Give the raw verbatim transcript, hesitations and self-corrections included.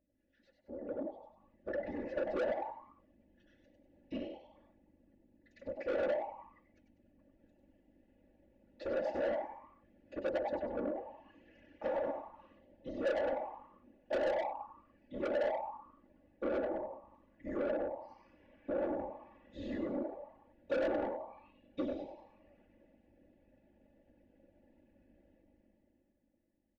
Oke, jelas ya, kita baca dulu. A, iya, O, iya, O, yo, O, yu, O, I.